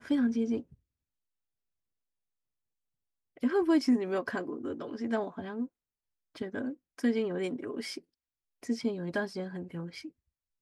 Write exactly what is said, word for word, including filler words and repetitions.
非常接近。你会不会其实你没有看过这个东西？但我好像觉得最近有点流行，之前有一段时间很流行。